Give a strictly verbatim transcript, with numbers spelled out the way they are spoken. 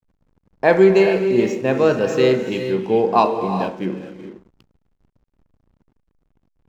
Every day is never the same if you go out in the field.